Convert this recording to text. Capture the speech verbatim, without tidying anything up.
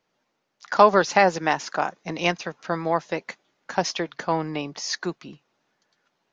Culver's has a mascot, an anthropomorphic custard cone named Scoopy.